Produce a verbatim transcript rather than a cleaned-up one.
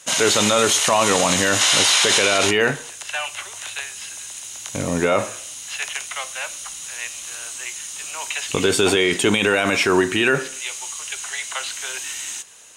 There's another stronger one here. Let's stick it out here. It's soundproof. There we go. C'est un problème. And uh, they didn't know. So this is a two meter amateur repeater.